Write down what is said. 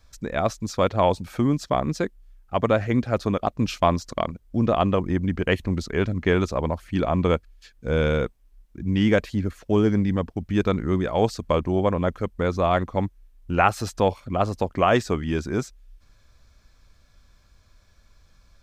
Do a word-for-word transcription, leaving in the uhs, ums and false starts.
ersten zweitausendfünfundzwanzig. Aber da hängt halt so ein Rattenschwanz dran. Unter anderem eben die Berechnung des Elterngeldes, aber noch viele andere äh, negative Folgen, die man probiert dann irgendwie auszubaldowern. Und dann könnte man ja sagen, komm, lass es doch, lass es doch gleich so, wie es ist.